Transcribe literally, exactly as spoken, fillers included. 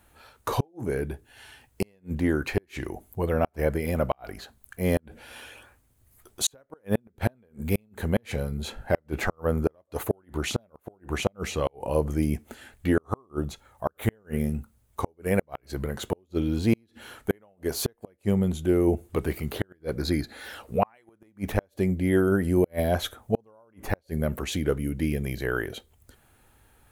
COVID in deer tissue, whether or not they have the antibodies. And separate and independent game commissions have determined that up to forty percent or forty percent or so of the deer herds are carrying COVID antibodies. They've been exposed to the disease. They don't get sick like humans do, but they can carry that disease. Why would they be testing deer, you ask? Well, they're already testing them for C W D in these areas.